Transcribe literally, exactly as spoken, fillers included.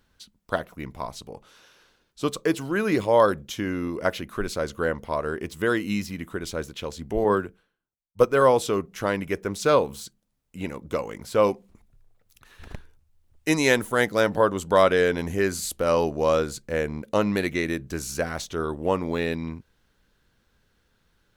It's practically impossible. So it's it's really hard to actually criticize Graham Potter. It's very easy to criticize the Chelsea board, but they're also trying to get themselves, you know, going. So in the end, Frank Lampard was brought in, and his spell was an unmitigated disaster. One win.